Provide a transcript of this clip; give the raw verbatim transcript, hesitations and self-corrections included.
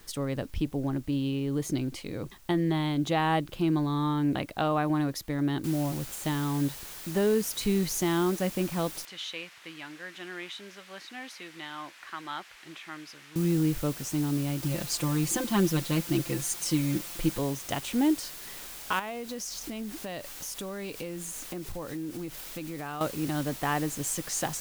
story that people want to be listening to. And then Jad came along like, oh, I want to experiment more with sound. Those two sounds, I think, helped to shape the younger generations of listeners who've now come up in terms of really focusing on the idea of story, sometimes which I think is to people's detriment. I just think that story is important. We've figured out, you know, that that is a success